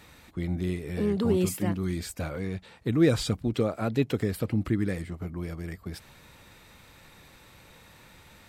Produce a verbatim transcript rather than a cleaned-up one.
quindi eh, induista. induista. E, e lui ha saputo, ha detto che è stato un privilegio per lui avere questo.